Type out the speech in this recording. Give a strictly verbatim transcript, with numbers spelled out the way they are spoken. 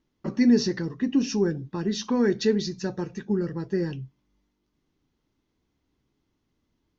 Martinezek aurkitu zuen Parisko etxebizitza partikular batean.